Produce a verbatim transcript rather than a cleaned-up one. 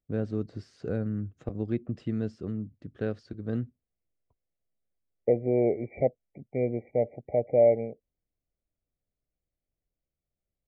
wer so das ähm, Favoritenteam ist, um die Playoffs zu gewinnen? Also ich habe mir das mal vor ein paar Tagen